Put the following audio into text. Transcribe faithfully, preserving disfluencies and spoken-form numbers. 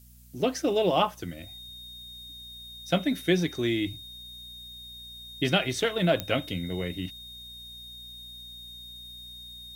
Looks a little off to me. Something physically. He's not. He's certainly not dunking the way he.